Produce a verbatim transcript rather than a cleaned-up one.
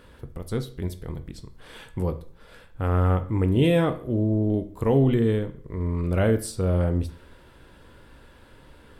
Этот процесс, в принципе, он описан. Вот. Мне у Кроули нравится...